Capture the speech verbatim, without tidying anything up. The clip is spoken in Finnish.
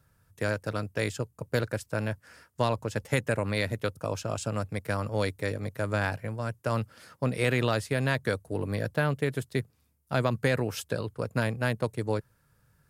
Ja ajatellaan, että ei se olekaan pelkästään ne valkoiset heteromiehet, jotka osaa sanoa, että mikä on oikein ja mikä väärin, vaan että on, on erilaisia näkökulmia. Tämä on tietysti aivan perusteltu, että näin, näin toki voi